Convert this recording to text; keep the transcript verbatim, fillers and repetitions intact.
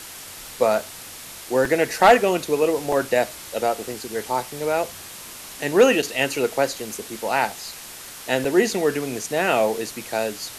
but we're going to try to go into a little bit more depth about the things that we're talking about, and really just answer the questions that people ask. And the reason we're doing this now is because